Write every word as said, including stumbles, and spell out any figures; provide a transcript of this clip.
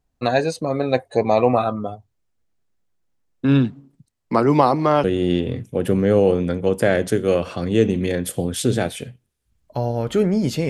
انا عايز اسمع منك معلومة عامة. 嗯，马鲁马阿妈，所以我就没有能够在这个行业里面从事下去。哦，就你以前也